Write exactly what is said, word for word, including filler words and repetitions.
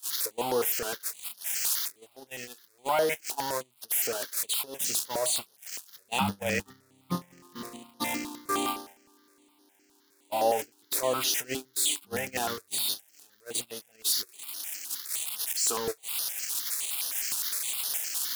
the lower strap. You're holding it right on the strap as close as possible. And that way, all the guitar strings ring out and resonate nicely. So,